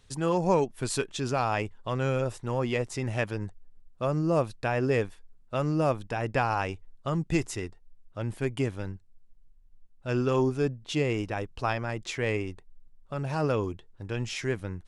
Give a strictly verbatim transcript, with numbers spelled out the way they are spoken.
There's no hope for such as I, on earth nor yet in heaven. Unloved I live, unloved I die, unpitied, unforgiven. A loathed jade I ply my trade, unhallowed and unshriven.